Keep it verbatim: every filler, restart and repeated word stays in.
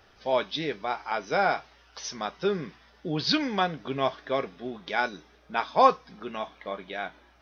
fojia va aza qismatim, o'zimman gunohkor bu gal, nahot gunohkorga